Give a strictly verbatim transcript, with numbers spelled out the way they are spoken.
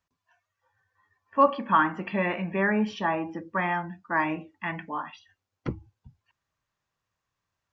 Porcupines occur in various shades of brown, grey and white.